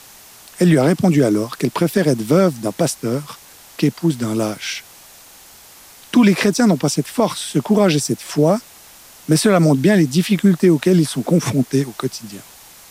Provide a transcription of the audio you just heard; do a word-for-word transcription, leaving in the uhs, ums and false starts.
Elle lui a répondu alors qu'elle préfère être veuve d'un pasteur qu'épouse d'un lâche. Tous les chrétiens n'ont pas cette force, ce courage et cette foi, mais cela montre bien les difficultés auxquelles ils sont confrontés au quotidien.